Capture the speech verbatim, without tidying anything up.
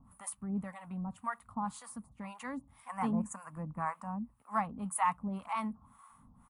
this breed, they're going to be much more cautious of strangers. And that they, makes them the good guard dog? Right, exactly. And